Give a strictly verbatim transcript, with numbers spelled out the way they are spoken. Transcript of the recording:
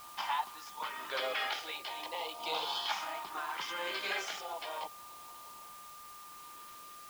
Had this one girl completely naked. Drank my drink and so